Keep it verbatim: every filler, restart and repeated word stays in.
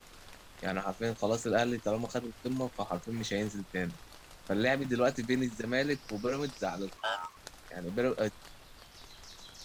يعني حرفيا خلاص الاهلي طالما خد القمه فحرفيا مش هينزل تاني. فاللعب دلوقتي بين الزمالك وبيراميدز على القمه. يعني بيراميدز